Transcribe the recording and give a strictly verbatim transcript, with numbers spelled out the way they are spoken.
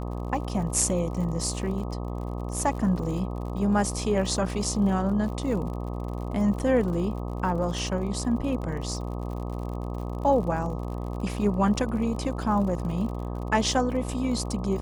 I can't say it in the street. Secondly, you must hear Sophie Semyonovna too. And thirdly, I will show you some papers. Oh well, if you won't agree to come with me, I shall refuse to give